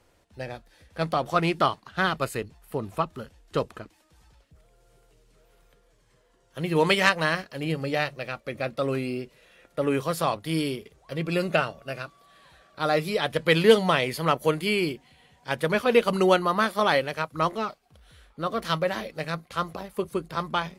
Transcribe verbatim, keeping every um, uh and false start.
นะครับคำตอบข้อนี้ตอบ ห้าเปอร์เซ็นต์ ฝนฟับเลยจบครับอันนี้ถือว่าไม่ยากนะอันนี้ยังไม่ยากนะครับเป็นการตะลุยตะลุยข้อสอบที่อันนี้เป็นเรื่องเก่านะครับอะไรที่อาจจะเป็นเรื่องใหม่สำหรับคนที่อาจจะไม่ค่อยได้คำนวณมามากเท่าไหร่นะครับน้องก็น้องก็ทำไปได้นะครับทำไปฝึกฝึกทำไป